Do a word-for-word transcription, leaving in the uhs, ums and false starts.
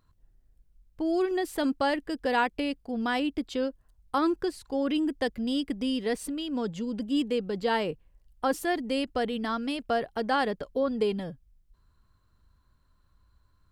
पूर्ण संपर्क कराटे कुमाइट च अंक स्कोरिंग तकनीक दी रस्मी मौजूदगी दे बजाए असर दे परिणामें पर अधारत होंदे न।